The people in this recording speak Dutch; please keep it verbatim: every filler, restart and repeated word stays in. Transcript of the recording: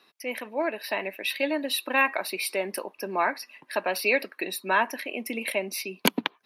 Tegenwoordig zijn er verschillende spraakassistenten op de markt, gebaseerd op kunstmatige intelligentie.